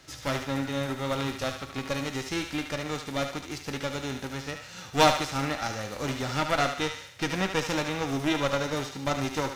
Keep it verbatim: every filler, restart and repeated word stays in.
Five ninety nine रुपये वाले recharge पर क्लिक करेंगे। जैसे ही क्लिक करेंगे उसके बाद कुछ इस तरीका का जो इंटरफेस है वो आपके सामने आ जाएगा और यहाँ पर आपके कितने पैसे लगेंगे वो भी ये बता देगा। उसके बाद नीचे